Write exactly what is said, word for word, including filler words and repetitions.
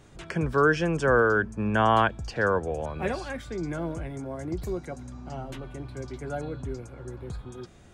conversions are not terrible on this. I don't actually know anymore. I need to look up, uh, look into it because I would do a, a reduced conversion.